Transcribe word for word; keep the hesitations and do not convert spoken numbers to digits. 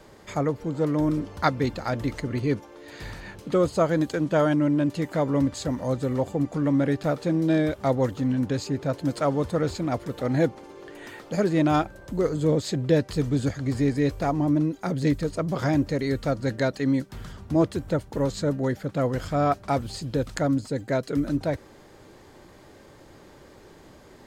ሓለፉ ዘለውን ዓበይቲ ዓዲ ክብሪ ይህብ ብተወሳኺ ንጥንታውያን ወነንቲ ካብሎም ትሰምዖ ዘለኹም ኩሎም መሬታትን ኣቦርጂንን ደሴታት መጻወቶ ርስን ኣፍልጦን ህብ ድሕሪ ዜና ጉዕዞ ስደት ብዙሕ ግዜ ዘየተኣማምን ኣብ ዘይተጸበኻያን ተርእዮታት ዘጋጥም እዩ ሞት ተፍቅሮ ሰብ ወይ ፈታዊኻ ኣብ ስደት ከም ዘጋጥም እንታይ